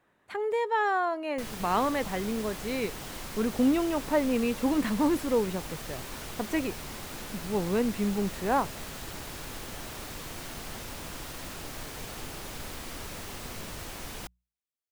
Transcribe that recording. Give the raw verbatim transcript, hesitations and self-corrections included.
상대방의 마음에 달린 거지. 우리 공육육팔님이 조금 당황스러우셨겠어요. 갑자기 뭐 웬 빈봉투야?